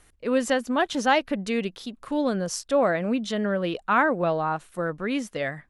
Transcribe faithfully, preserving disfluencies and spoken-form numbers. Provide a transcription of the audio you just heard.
It was as much as I could do to keep cool in the store, and we generally are well off for a breeze there.